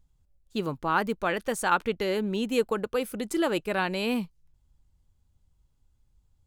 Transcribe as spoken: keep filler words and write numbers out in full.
இவன் பாதி பழத்த சாப்ட்டுட்டு மீதிய கொண்டு போய் ஃபிரிட்ஜ்ல வைக்கறானே.